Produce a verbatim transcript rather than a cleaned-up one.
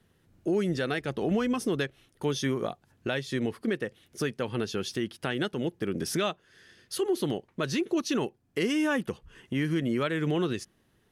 多いんじゃないかと思いますので、今週は来週も含めてそういったお話をしていきたいなと思ってるんですが、そもそも、まあ、人工知能 エーアイ というふうに言われるものです。